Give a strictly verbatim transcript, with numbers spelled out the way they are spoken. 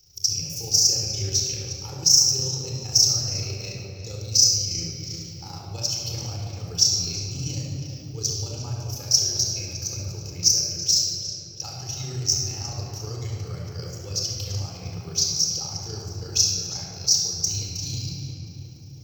you know, full seven years ago, I was still in S R N A at W C U, uh, Western Carolina University, and Ian was one of my professors and clinical preceptors. Doctor Hewitt is now the program director of Western Carolina University's Doctor of Nursing